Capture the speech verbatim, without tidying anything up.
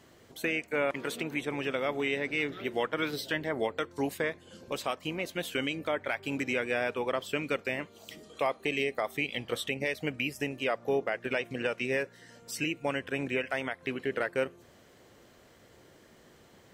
सबसे एक interesting feature मुझे लगा वो ये है कि ये वाटर रेजिस्टेंट है, वाटर प्रूफ है और साथ ही में इसमें स्विमिंग का ट्रैकिंग भी दिया गया है। तो अगर आप स्विम करते हैं तो आपके लिए काफ़ी इंटरेस्टिंग है। इसमें बीस दिन की आपको बैटरी लाइफ मिल जाती है। Sleep monitoring, real time activity tracker,